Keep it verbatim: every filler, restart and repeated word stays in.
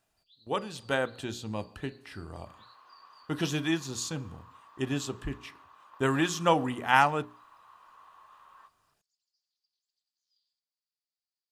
What is baptism a picture of? Because it is a symbol. It is a picture. There is no reality.